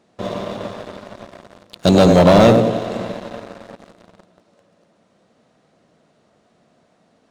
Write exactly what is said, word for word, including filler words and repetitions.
أن المراد